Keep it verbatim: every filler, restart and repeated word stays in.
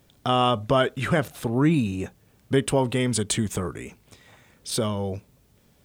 uh, but you have three Big twelve games at two thirty. So